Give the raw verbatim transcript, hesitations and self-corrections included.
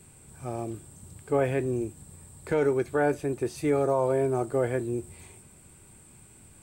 um, go ahead and coat it with resin to seal it all in. I'll go ahead and